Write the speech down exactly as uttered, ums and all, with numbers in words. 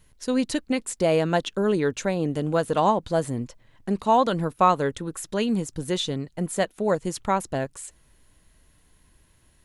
So he took next day a much earlier train than was at all pleasant, and called on her father to explain his position and set forth his prospects.